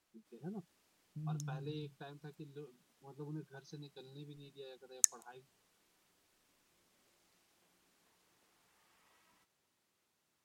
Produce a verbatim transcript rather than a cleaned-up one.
ठीक है ना। और पहले एक टाइम था कि लो- मतलब उन्हें घर से निकलने भी नहीं दिया जाता था, या पढ़ाई